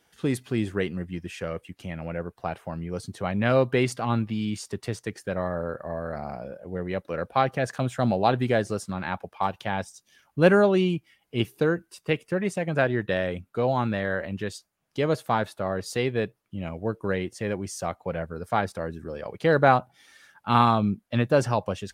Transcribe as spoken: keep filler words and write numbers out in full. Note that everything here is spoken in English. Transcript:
please, please rate and review the show if you can on whatever platform you listen to. I know based on the statistics that are, are uh, where we upload our podcast comes from, a lot of you guys listen on Apple Podcasts. Literally a third, take thirty seconds out of your day, go on there and just give us five stars. Say that, you know, we're great. Say that we suck, whatever. The five stars is really all we care about. Um, and it does help us just